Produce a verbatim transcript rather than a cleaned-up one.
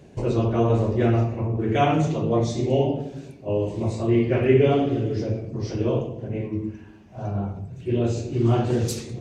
tres alcaldes de Tiana republicans, l'Eduard Simó, el Marcelí Garriga i el Josep Rosselló. Tenim aquí les imatges